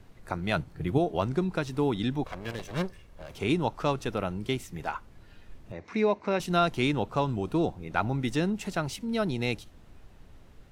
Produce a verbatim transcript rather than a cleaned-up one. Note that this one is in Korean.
감면, 그리고 원금까지도 일부 감면해주는 개인 워크아웃 제도라는 게 있습니다. 프리워크아웃이나 개인 워크아웃 모두 남은 빚은 최장 십 년 이내